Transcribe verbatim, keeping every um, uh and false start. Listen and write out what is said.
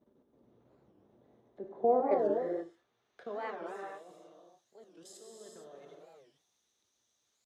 The core is coaxial with the solenoid.